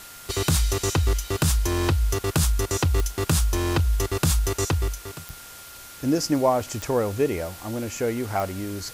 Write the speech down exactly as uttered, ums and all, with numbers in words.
In this Nuage tutorial video, I'm going to show you how to use